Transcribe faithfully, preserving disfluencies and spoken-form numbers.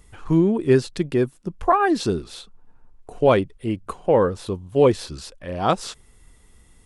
Who is to give the prizes?" Quite a chorus of voices asked.